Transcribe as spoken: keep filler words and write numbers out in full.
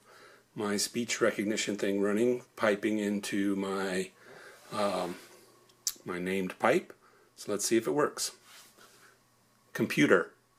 my speech recognition thing running, piping into my um, my named pipe. So let's see if it works. Computer,